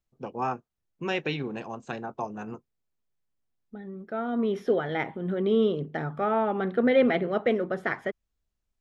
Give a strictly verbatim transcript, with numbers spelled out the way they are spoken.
แบบว่าไม่ไปอยู่ในออนไซต์นะตอนนั้นอะมันก็มีส่วนแหละคุณโทนี่แต่ก็มันก็ไม่ได้หมายถึงว่าเป็นอุปสรรคซะ